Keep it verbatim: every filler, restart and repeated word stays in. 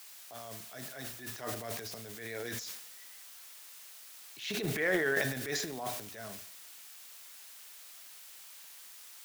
Um, I, I did talk about this on the video. It's she can barrier and then basically lock them down.